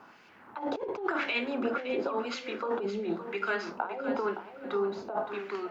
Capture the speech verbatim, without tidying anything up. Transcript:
I can't think of any because it's always people please people because I because don't do stuff people